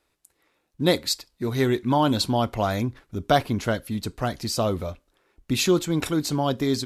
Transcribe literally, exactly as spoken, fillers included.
Next, you'll hear it minus my playing with a backing track for you to practice over. Be sure to include some ideas